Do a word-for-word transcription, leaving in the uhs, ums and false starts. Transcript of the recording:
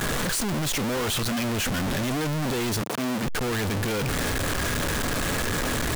Excellent Mister Morris was an Englishman, and he lived in the days of Queen Victoria the Good.